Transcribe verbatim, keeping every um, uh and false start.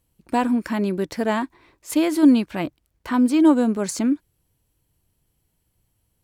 बारहुंखानि बोथोरा से जुननिफ्राय थामजि नबेम्बरसिम